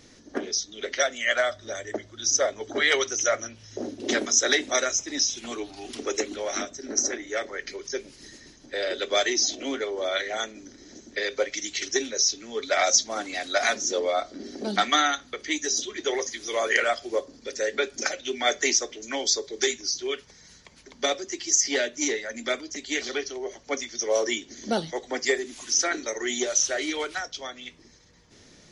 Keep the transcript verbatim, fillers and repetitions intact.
سنوورەکانی عێراق لە هەرێمی کوردستان وەکو ئێوە دەزانن کە مەسەلەی پاراستنی سنوور و بەدەنگەوە هاتن لەسەری یان ڕێکەوتن لەبارەی سنوورەوە یان بەرگریکردن لە سنوور لە ئاسمانیان لە ئەرزەوە ئەمە بە پێی دەستوری دەوڵەتی فیدراڵی عێراق و بەتایبەت هەردوو مادەی سەد و نۆ و سەد و دەی دەستور بابەتێکی سیادیە، یعنی بابەتێکی یەکەبێتەوە بۆ حکوومەتی فیدراڵی. حکوومەتی هەرێمی کوردستان لە ڕووی یاساییەوە ناتوانێت